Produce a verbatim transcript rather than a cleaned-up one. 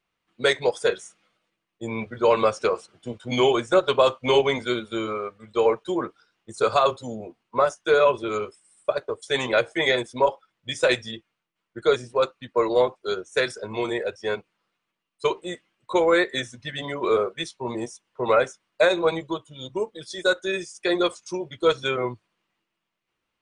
make more sales in Builderall Masters. To, to know, it's not about knowing the, the Builderall tool, it's how to master the fact of selling. I think it's more this idea, because it's what people want, uh, sales and money at the end. So it, Corey is giving you uh, this promise, promise, and when you go to the group, you see that it's kind of true, because the,